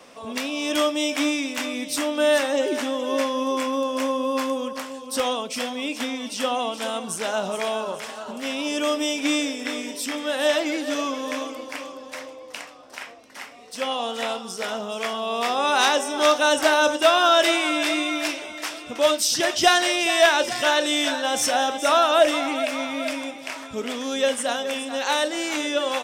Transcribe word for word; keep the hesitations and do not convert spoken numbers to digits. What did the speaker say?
میرو میگیری تو میدون تا که میگی جانم زهرا، میرو میگیری تو میدون جانم زهرا. از ما غضب داری بت شکنی، از خلیل نسب داری روی زمین علی.